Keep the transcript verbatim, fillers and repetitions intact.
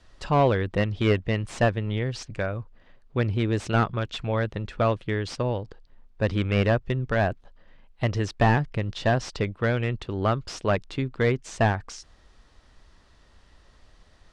taller than he had been seven years ago, when he was not much more than twelve years old, but he made up in breadth, and his back and chest had grown into lumps like two great sacks.